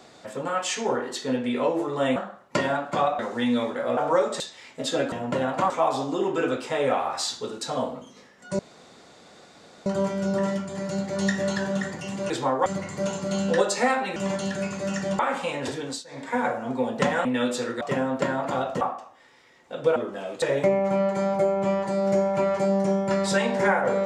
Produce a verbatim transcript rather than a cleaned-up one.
If I'm not sure, it's going to be overlaying down, up, and ring over to up, rotate. It's going to come down, down, cause a little bit of a chaos with the tone. Is my right. What's happening? My right hand is doing the same pattern. I'm going down notes that are going down, down, up, up. But other notes. Same pattern.